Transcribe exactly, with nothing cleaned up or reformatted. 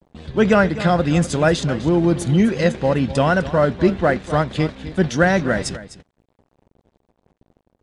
We're going to cover the installation of Wilwood's new F-Body Dynapro Big Brake front kit for drag racing.